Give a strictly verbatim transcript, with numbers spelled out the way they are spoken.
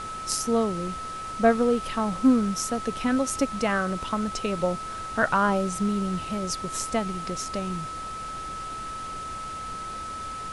Slowly, Beverly Calhoun set the candlestick down upon the table, her eyes meeting his with steady disdain.